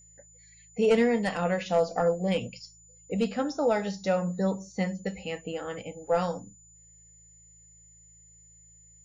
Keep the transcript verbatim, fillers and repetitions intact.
The inner and the outer shells are linked. It becomes the largest dome built since the Pantheon in Rome.